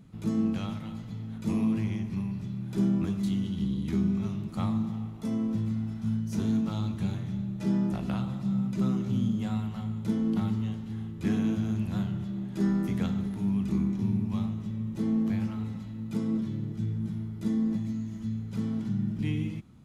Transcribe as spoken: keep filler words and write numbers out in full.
따라 우리는 mencium sebagai tanda pengkhianatannya dengan tiga puluh uang perak.